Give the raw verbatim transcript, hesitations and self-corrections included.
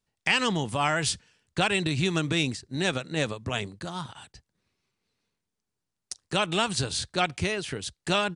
animal virus got into human beings. Never, never blame God. God loves us. God cares for us. God